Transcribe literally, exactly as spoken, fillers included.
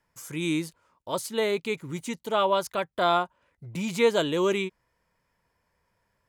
Fridge असले एकेक विचित्र आवाज काडटा, डी. जे. जाल्लेवरी.